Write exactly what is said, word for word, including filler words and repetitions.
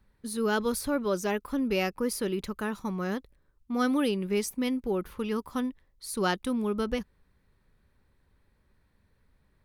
যোৱা বছৰ বজাৰখন বেয়াকৈ চলি থকাৰ সময়ত মই মোৰ ইনভেষ্টমেণ্ট পৰ্টফলিঅ'খন চোৱাটো মোৰ বাবে হতাশাজনক আছিল।